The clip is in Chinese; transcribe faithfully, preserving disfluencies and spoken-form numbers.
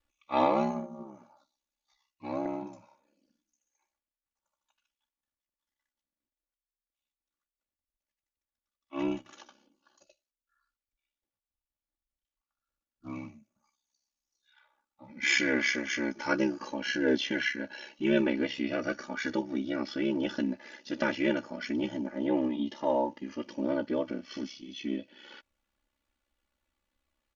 啊啊嗯嗯。是是是，他这个考试确实，因为每个学校它考试都不一样，所以你很难，就大学院的考试，你很难用一套，比如说同样的标准复习去